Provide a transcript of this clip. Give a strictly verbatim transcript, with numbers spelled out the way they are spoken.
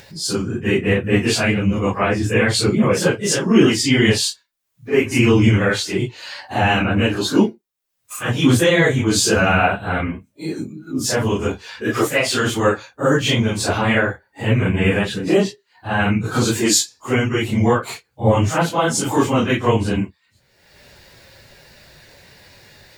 So they, they, they decided on Nobel Prizes there. So, you know, it's a, it's a really serious, big deal university, um, and medical school. And he was there, he was, uh, um, several of the, the professors were urging them to hire him, and they eventually did, um, because of his groundbreaking work on transplants. And of course, one of the big problems in